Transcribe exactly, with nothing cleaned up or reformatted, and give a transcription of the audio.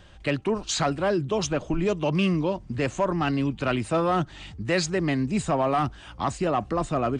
que el Tour saldrá el dos de julio, domingo, de forma neutralizada desde Mendizabala hacia la Plaza de la Virgen